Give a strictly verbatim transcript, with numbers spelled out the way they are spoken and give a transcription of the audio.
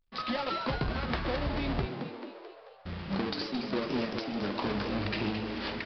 Yeah, let's go. Go to C four A N T dot com.